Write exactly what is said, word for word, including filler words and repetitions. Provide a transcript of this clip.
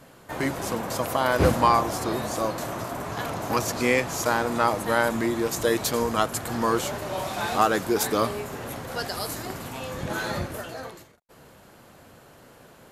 People, some, some fine little models too. So once again, signing out, Grind Media. Stay tuned, out to commercial, all that good stuff. What, the Ultimate?